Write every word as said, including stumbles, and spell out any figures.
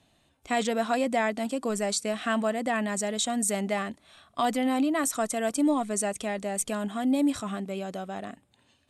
تجربه‌های دردناک گذشته همواره در نظرشان زنده‌اند. آدرنالین از خاطراتی محافظت کرده است که آنها نمی‌خواهند به یاد آورند.